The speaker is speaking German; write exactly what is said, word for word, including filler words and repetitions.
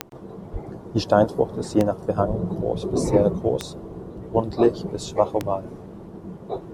Die Steinfrucht ist je nach Behang groß bis sehr groß, rundlich bis schwach oval.